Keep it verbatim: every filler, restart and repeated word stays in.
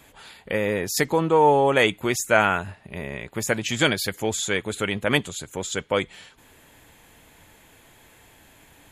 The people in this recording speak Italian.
Eh, secondo lei questa, eh, questa decisione, se fosse questo orientamento, se fosse poi